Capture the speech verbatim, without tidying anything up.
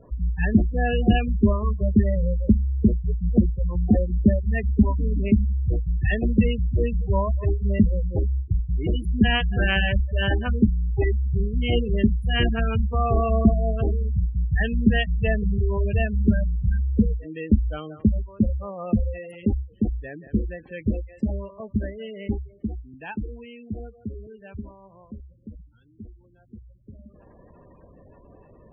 and tell them go over there. Next morning, and this is what it is. It's not my sound, it's million sound boys, and let them know them in this town boys. Them let to get so afraid that we will kill them all.